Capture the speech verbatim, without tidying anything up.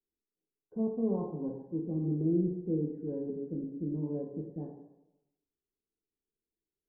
Copperopolis was on the main stage road from Sonora to Sac.